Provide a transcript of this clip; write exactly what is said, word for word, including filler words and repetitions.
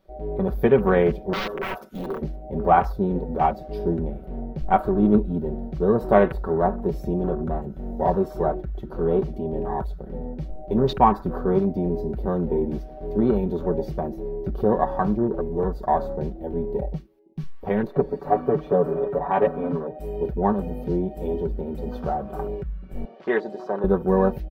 In a fit of rage, Lilith left Eden and blasphemed God's true name. After leaving Eden, Lilith started to collect the semen of men while they slept to create demon offspring. In response to creating demons and killing babies, three angels were dispensed to kill a hundred of Lilith's offspring every day. Parents could protect their children if they had an amulet with one of the three angels' names inscribed on it. Here's a descendant of Lilith,